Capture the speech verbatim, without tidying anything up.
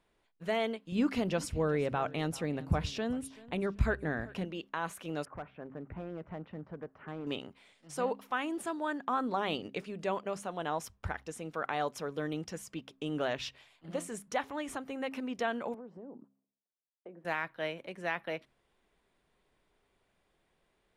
then you can just worry about answering the questions, and your partner can be asking those questions and paying attention to the timing. Mm-hmm. So find someone online if you don't know someone else practicing for I E L T S or learning to speak English. Mm-hmm. This is definitely something that can be done over Zoom. Exactly, exactly.